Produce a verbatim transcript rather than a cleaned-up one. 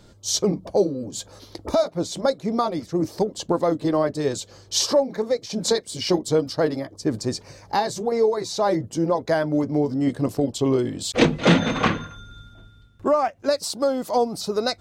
St Paul's. Purpose, make you money through thoughts-provoking ideas. Strong conviction tips and short-term trading activities. As we always say, do not gamble with more than you can afford to lose. Right, let's move on to the next